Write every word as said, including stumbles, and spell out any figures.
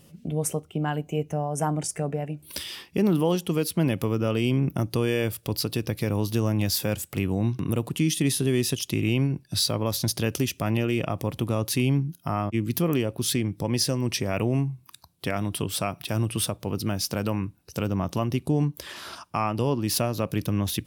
dôsledky mali tieto zámorské objavy? Jednu dôležitú vec sme nepovedali a to je v podstate také rozdelenie sfér vplyvu. V roku tisícštyristodeväťdesiatštyri sa vlastne stretli Španieli a Portugálci a vytvorili akúsi pomyselnú čiaru, ťahnúcu sa, ťahnúcu sa povedzme stredom, stredom Atlantiku a dohodli sa za prítomnosti